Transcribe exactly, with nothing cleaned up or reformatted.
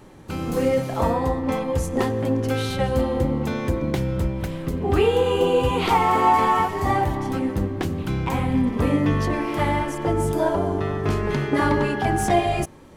With almost nothing to show, we have left you, and winter has been slow. Now we can say